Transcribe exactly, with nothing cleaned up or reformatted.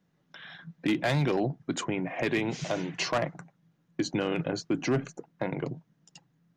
The angle between heading and track is known as the drift angle.